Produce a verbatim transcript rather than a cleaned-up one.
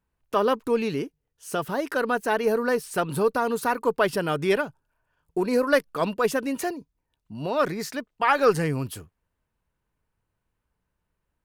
तलब टोलीले सफाई कर्मचारीहरूलाई सम्झौताअनुसारको पैसा नदिएर उनीहरूलाई कम पैसा दिन्छ नि, म रिसले पागलझैँ हुन्छु।